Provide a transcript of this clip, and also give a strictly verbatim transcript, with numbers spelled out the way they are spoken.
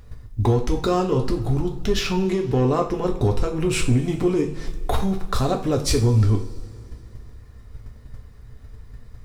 গতকাল অত গুরুত্বের সঙ্গে বলা তোমার কথাগুলো শুনিনি বলে খুব খারাপ লাগছে বন্ধু।